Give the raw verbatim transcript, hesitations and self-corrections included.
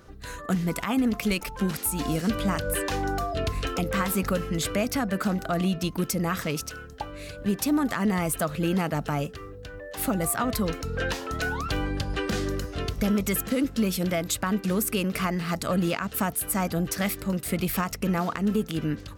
Und mit einem Klick bucht sie ihren Platz. Ein paar Sekunden später bekommt Olli die gute Nachricht. Wie Tim und Anna ist auch Lena dabei. Volles Auto. Damit es pünktlich und entspannt losgehen kann, hat Olli Abfahrtszeit und Treffpunkt für die Fahrt genau angegeben